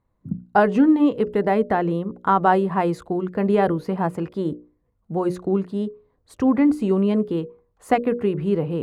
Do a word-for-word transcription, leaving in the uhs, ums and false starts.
ارجن نے ابتدائی تعلیم آبائی ہائی اسکول کنڈیارو سے حاصل کی وہ اسکول کی اسٹوڈنٹس یونین کے سیکریٹری بھی رہے۔